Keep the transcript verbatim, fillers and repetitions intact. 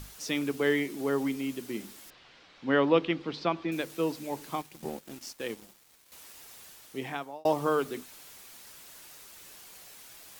seem to be where we need to be. We are looking for something that feels more comfortable and stable. We have all heard the